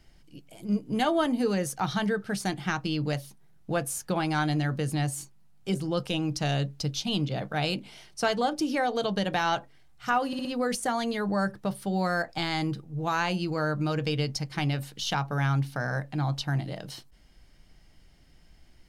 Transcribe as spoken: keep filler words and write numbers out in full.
no one who is one hundred percent happy with what's going on in their business is looking to to change it, right? So I'd love to hear a little bit about how you were selling your work before and why you were motivated to kind of shop around for an alternative.